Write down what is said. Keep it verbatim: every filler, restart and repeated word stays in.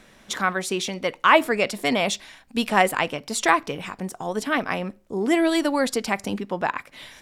conversation that I forget to finish because I get distracted. It happens all the time. I am literally the worst at texting people back.